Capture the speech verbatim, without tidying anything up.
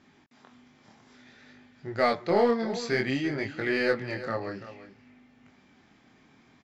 готовим с ириной хлебниковой